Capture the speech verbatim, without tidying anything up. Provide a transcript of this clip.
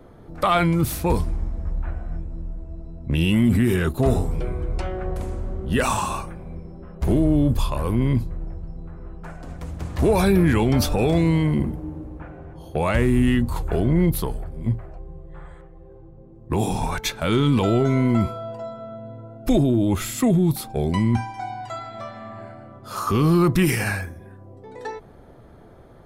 丹凤，明月供，养孤蓬。关荣从，怀孔总。落尘龙，不书从。何变